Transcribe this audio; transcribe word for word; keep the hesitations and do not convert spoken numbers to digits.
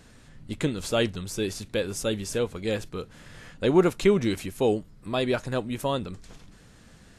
You couldn't have saved them, so it's just better to save yourself, I guess. But they would have killed you if you fought. Maybe I can help you find them.